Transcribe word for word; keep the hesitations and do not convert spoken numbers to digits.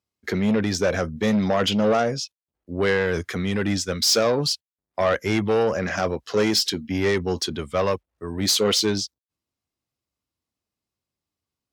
communities that have been marginalized, where the communities themselves are able and have a place to be able to develop resources